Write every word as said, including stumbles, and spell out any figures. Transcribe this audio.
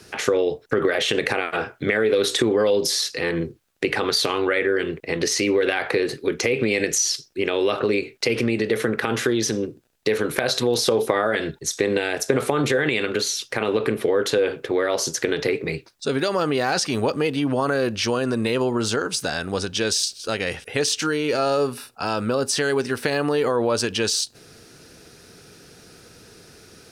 natural progression to kind of marry those two worlds and become a songwriter and, and to see where that could would take me. And it's, you know, luckily taken me to different countries and different festivals so far. And it's been, uh, it's been a fun journey, and I'm just kind of looking forward to, to where else it's going to take me. So if you don't mind me asking, what made you want to join the Naval Reserves then? Was it just like a history of uh, military with your family, or was it just...